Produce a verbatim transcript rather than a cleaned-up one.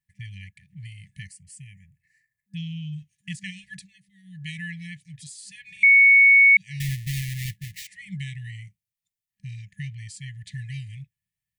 they're like the Pixel seven. So it's got over twenty-four hour battery life, up to seventy hour battery life. Extreme battery uh, probably say we're turned on.